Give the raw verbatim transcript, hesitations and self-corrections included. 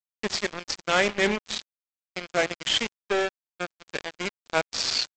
ein bisschen uns hineinnimmt in seine Geschichte, das er erlebt hat,